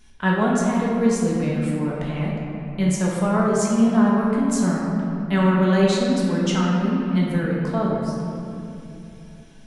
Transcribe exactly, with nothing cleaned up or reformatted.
I once had a grizzly bear for a pet. Insofar as he and I were concerned, our relations were charming and very close.